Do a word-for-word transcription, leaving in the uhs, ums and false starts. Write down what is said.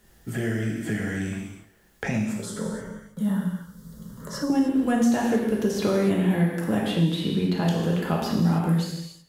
very, very painful story. Yeah. So when, when Stafford put the story in her collection, she retitled it Cops and Robbers.